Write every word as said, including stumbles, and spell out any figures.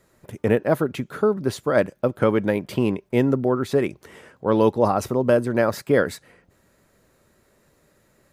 in an effort to curb the spread of COVID nineteen in the border city, where local hospital beds are now scarce.